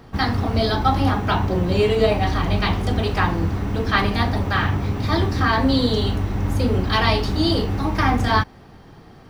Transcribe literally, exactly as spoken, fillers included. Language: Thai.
การคอมเมนต์แล้วก็พยายามปรับปรุงเรื่อยๆนะคะในการที่จะบริการลูกค้าในด้านต่างๆถ้าลูกค้ามีสิ่งอะไรที่ต้องการจะ